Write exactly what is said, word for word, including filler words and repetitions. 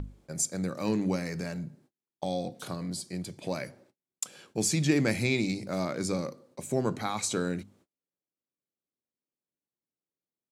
and their own way then all comes into play. Well, C J Mahaney uh, is a, a former pastor, and